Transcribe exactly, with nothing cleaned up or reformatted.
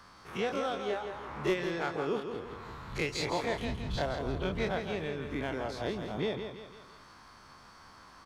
Y es todavía del acueducto, que se coge aquí. O sea, el acueducto empieza aquí en el final de la Saín también.